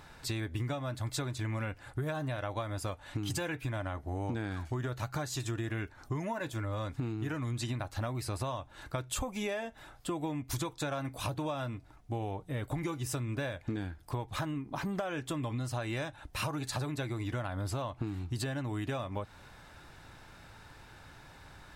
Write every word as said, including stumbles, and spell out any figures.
제 민감한 정치적인 질문을 왜 하냐라고 하면서 음. 기자를 비난하고 네. 오히려 다카시 주리를 응원해주는 음. 이런 움직임이 나타나고 있어서 그러니까 초기에 조금 부적절한 과도한 뭐 예, 공격이 있었는데 네. 그 한 한 달 좀 넘는 사이에 바로 이게 자정작용이 일어나면서 음. 이제는 오히려 뭐